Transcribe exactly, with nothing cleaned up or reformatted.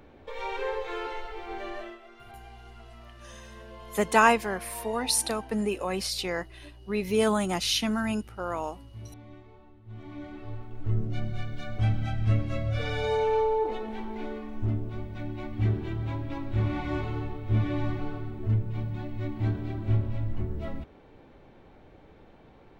The diver forced open the oyster, revealing a shimmering pearl.